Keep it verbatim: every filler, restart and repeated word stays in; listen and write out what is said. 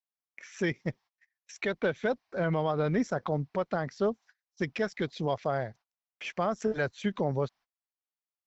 C'est ce que tu as fait à un moment donné, ça compte pas tant que ça. C'est qu'est-ce que tu vas faire. Puis je pense que c'est là-dessus qu'on va